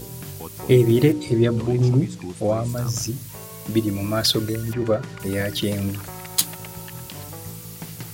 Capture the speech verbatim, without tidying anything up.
Ebire ebya bbululu ow'amazzi biri mu maaso g'enjuba eya kyenvu.